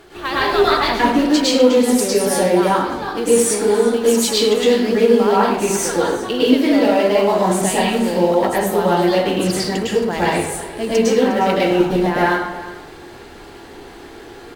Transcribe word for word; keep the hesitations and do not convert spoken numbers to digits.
I think the children are still so young. This school, these children really like this school. Even though they were on the same floor as the one where the incident took place, they didn't know anything about